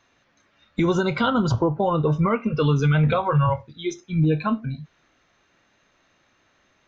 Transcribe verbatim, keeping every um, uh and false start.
He was an economist, proponent of mercantilism and governor of the East India Company.